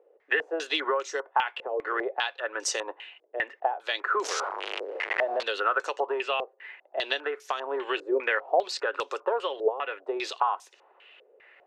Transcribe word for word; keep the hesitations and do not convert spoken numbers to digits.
This is the road trip at Calgary, at Edmonton, and at Vancouver. And then there's another couple days off, and then they finally resume their home schedule, but there's a lot of days off